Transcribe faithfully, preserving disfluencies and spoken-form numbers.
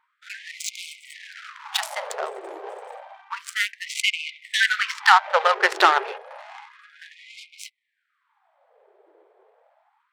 Jacinto, we sank the city and finally stopped the Locust Army.